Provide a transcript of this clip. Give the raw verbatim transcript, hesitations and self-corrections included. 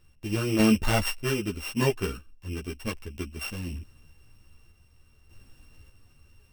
The young man passed through to the smoker, and the detective did the same.